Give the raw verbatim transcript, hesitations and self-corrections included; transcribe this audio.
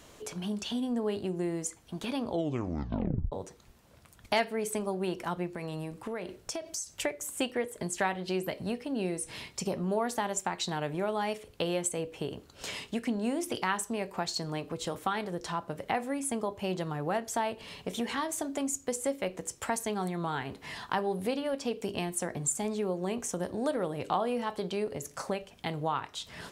to maintaining the weight you lose and getting older old. Every single week, I'll be bringing you great tips, tricks, secrets, and strategies that you can use to get more satisfaction out of your life ASAP. You can use the Ask Me a Question link, which you'll find at the top of every single page on my website, if you have something specific that's pressing on your mind. I will videotape the answer and send you a link so that literally all you have to do is click and watch.